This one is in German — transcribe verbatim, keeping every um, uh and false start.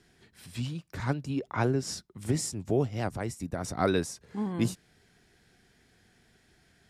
wie kann die alles wissen? Woher weiß die das alles? Mhm. Ich